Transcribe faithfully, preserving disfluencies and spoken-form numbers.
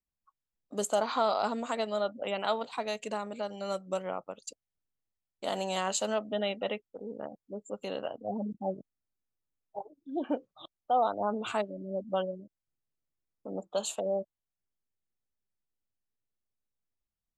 بصراحة أهم حاجة إن أنا يعني أول حاجة كده أعملها إن أنا أتبرع برضه، يعني عشان ربنا يبارك في الفلوس وكده، ده ده أهم حاجة. طبعا أهم حاجة إن أنا أتبرع في المستشفيات.